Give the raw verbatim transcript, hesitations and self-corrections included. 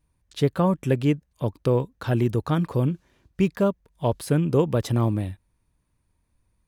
Checkout ᱞᱟᱹᱜᱤᱫ ᱚᱠᱛᱚ ᱠᱷᱟᱹᱞᱤ ᱫᱳᱠᱟᱱ ᱠᱷᱚᱱ ᱯᱤᱠᱼᱟᱯ ᱚᱯᱥᱚᱱ ᱫᱚ ᱵᱟᱪᱷᱱᱟᱣ ᱢᱮ ᱾